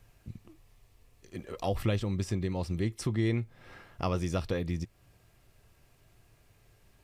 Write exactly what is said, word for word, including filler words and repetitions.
auch vielleicht um ein bisschen dem aus dem Weg zu gehen, aber sie sagte, ey, die